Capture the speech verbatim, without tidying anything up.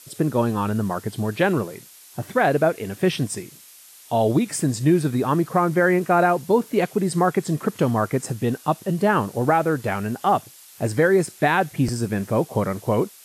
what's been going on in the markets more generally, a thread about inefficiency. All week since news of the Omicron variant got out, both the equities markets and crypto markets have been up and down, or rather down and up, as various bad pieces of info, quote-unquote,